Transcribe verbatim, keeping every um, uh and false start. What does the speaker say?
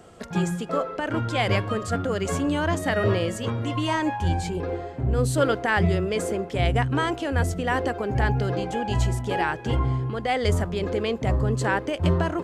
Artistico, parrucchieri acconciatori signora Saronnesi di via Antici. Non solo taglio e messa in piega, ma anche una sfilata con tanto di giudici schierati, modelle sapientemente acconciate e parrucchieri